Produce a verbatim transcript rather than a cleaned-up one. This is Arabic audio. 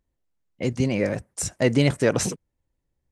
اديني اجابات، اديني اختيارات.